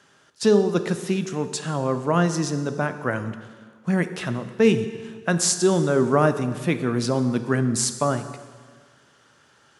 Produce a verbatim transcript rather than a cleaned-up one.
Still the cathedral tower rises in the background where it cannot be, and still no writhing figure is on the grim spike.